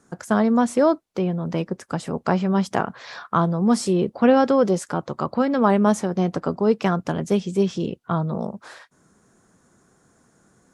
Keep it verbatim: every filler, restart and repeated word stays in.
たくさんありますよっていうのでいくつか紹介しました。あの、もしこれはどうですかとか、こういうのもありますよねとかご意見あったらぜひぜひ、あの、